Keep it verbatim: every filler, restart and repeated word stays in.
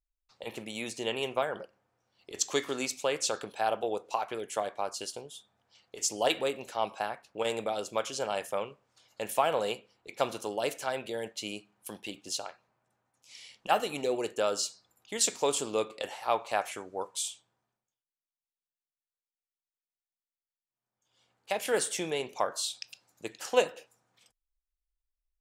and can be used in any environment. Its quick release plates are compatible with popular tripod systems. It's lightweight and compact, weighing about as much as an iPhone. And finally, it comes with a lifetime guarantee from Peak Design. Now that you know what it does, here's a closer look at how Capture works. Capture has two main parts. The clip